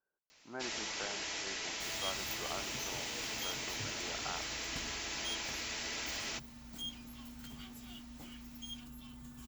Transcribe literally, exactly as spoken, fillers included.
Many defense agents decided to uninstall social media apps.